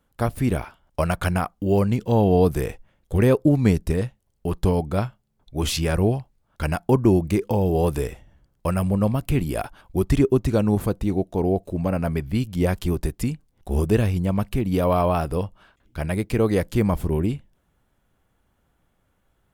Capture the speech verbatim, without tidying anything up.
kabira ona kana woni o wothe, kũrĩa umĩte, ũtonga, gũciarwo kana ũndũ ũngĩ o wothe. Ona mũno makĩria, gũtirĩ ũtiganu ũbatiĩ gũkorwo kumana na mĩthingi ya kĩũteti, kũhũthĩra hinya makĩria wa watho kana gĩkĩro gĩa kĩmabũrũri,